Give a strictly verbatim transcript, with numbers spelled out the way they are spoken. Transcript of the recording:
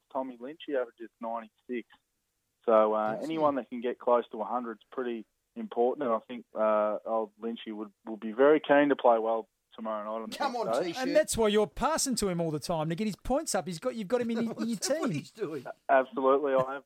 Tommy Lynch, he averages ninety-six. So uh, anyone that can get close to one hundred is pretty important, and I think uh, old Lynchy would, will be very keen to play well tomorrow night. On Come on, T-shirt. And that's why you're passing to him all the time to get his points up. He's got You've got him in, in your team. What he's doing. Absolutely. I have